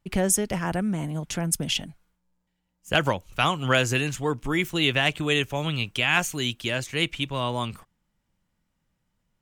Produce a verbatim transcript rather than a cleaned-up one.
because it had a manual transmission. Several Fountain residents were briefly evacuated following a gas leak yesterday. People along